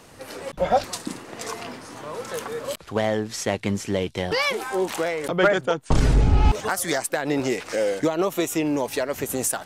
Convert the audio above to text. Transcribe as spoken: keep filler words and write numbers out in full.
Twelve seconds later. Okay. I beg that. As we are standing here, uh, you are not facing north, you are not facing south.